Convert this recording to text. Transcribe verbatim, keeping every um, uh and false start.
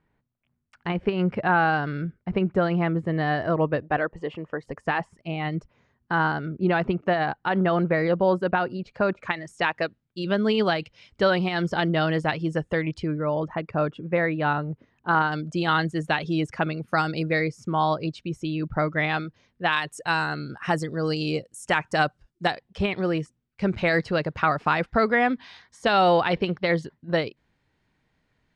I think um, I think Dillingham is in a, a little bit better position for success. And, um, you know, I think the unknown variables about each coach kind of stack up evenly. Like Dillingham's unknown is that he's a thirty-two-year-old head coach, very young. Um, Deion's is that he is coming from a very small H B C U program that um, hasn't really stacked up, that can't really compare to like a Power Five program. So I think there's the